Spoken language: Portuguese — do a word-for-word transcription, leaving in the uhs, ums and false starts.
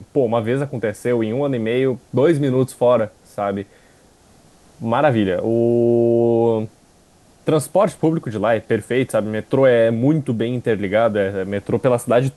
pô, uma vez aconteceu, em um ano e meio, dois minutos fora, sabe? Maravilha. O transporte público de lá é perfeito, sabe? Metrô é muito bem interligado, é é metrô pela cidade